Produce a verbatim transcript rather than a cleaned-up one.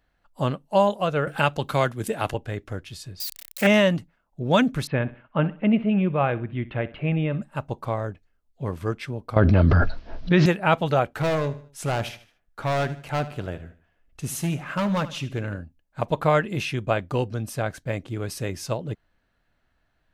on all other Apple Card with Apple Pay purchases, and one percent on anything you buy with your titanium Apple Card or virtual card number. Visit apple.co slash card calculator to see how much you can earn. Apple Card issued by Goldman Sachs Bank U S A, Salt Lake.